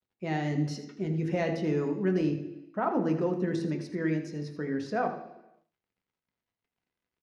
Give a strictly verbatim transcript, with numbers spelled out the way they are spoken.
and and you've had to really probably go through some experiences for yourself.